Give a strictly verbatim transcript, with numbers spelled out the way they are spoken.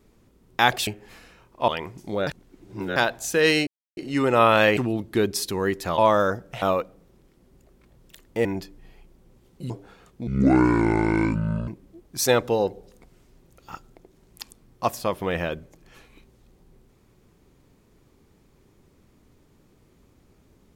actually when that say you and I will good storyteller are out and you when sample off the top of my head.